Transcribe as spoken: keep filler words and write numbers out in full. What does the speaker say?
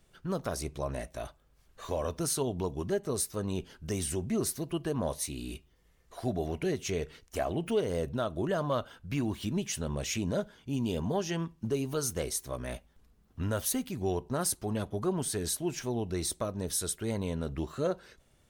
На тази планета хората са облагодетелствани да изобилстват от емоции. Хубавото е, че тялото е една голяма биохимична машина и ние можем да й въздействаме. На всеки го от нас понякога му се е случвало да изпадне в състояние на духа,